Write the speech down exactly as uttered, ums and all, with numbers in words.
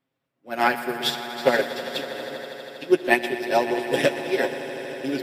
when I first started teaching him, he would bench with his elbows way up here.